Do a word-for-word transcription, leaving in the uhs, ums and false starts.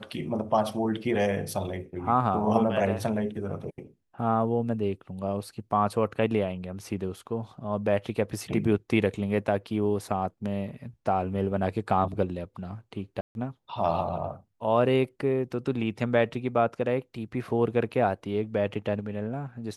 की मतलब पाँच वोल्ट की रहे सनलाइट पे भी, हाँ हाँ, तो वो हमें मैंने, ब्राइट सनलाइट की जरूरत होगी। हाँ वो मैं देख लूँगा, उसकी पाँच वाट का ही ले आएंगे हम सीधे उसको, और बैटरी कैपेसिटी भी ठीक। उतनी रख लेंगे ताकि वो साथ में तालमेल बना के काम कर ले अपना ठीक ठाक ना। हाँ हाँ हाँ। और एक, तो तू लिथियम बैटरी की बात करा, एक टी पी फोर करके आती है एक बैटरी टर्मिनल ना,